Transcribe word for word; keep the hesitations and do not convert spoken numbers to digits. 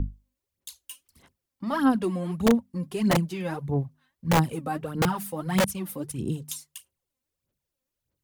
Mahadum mbụ nke Naịjirịa bụ na Ibadan n'afọ nineteen forty-eight.